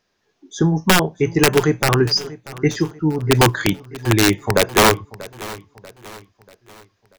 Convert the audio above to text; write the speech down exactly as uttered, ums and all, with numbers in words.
Ce mouvement est élaboré par le et surtout Démocrite, les fondateurs.